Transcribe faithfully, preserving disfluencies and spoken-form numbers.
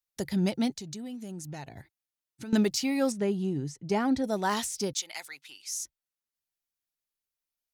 the commitment to doing things better, from the materials they use down to the last stitch in every piece.